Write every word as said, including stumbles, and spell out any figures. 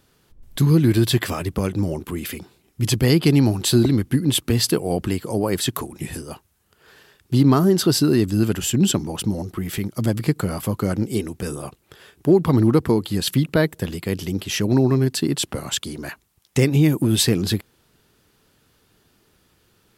Du har lyttet til Kvartibolt Morgenbriefing. Vi er tilbage igen i morgen tidlig med byens bedste overblik over F C K-nyheder. Vi er meget interesserede i at vide, hvad du synes om vores morgenbriefing, og hvad vi kan gøre for at gøre den endnu bedre. Brug et par minutter på at give os feedback. Der ligger et link i shownoterne til et spørgeskema. Den her udsendelse